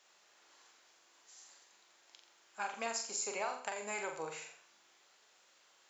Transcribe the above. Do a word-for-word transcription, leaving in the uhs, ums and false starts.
армянский сериал тайная любовь